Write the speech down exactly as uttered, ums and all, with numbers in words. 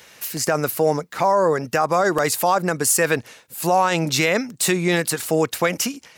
Has done the form at Corowa and Dubbo. Race five, number seven, Flying Gem, two units at four twenty.